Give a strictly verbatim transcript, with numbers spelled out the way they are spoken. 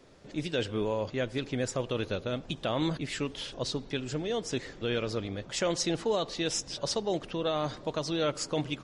I widać było, jak wielkim jest autorytetem i tam, i wśród osób pielgrzymujących do Jerozolimy. Ksiądz Sinfuat jest osobą, która pokazuje, jak skomplikowana